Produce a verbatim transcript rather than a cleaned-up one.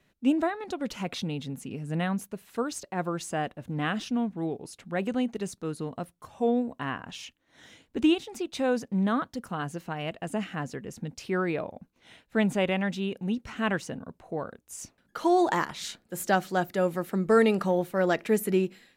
The Environmental Protection Agency has announced the first ever set of national rules to regulate the disposal of coal ash. But the agency chose not to classify it as a hazardous material. For Inside Energy, Lee Patterson reports. Coal ash, the stuff left over from burning coal for electricity,